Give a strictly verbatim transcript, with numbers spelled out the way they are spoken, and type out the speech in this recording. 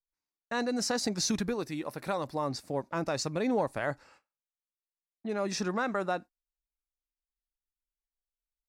And in assessing the suitability of ekranoplans for anti-submarine warfare, you know, you should remember that